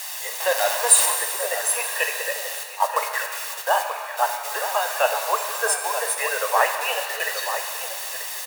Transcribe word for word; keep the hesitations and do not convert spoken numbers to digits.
எந்த நல்ல ஸ்கூல்லையும் எனக்கு சீட் கிடைக்கல. அப்படி நான் எதிர்பார்க்காத போய் இந்த ஸ்கூல்ல சேருற வாய்ப்பு எனக்கு கிடைச்ச வாய்ப்பு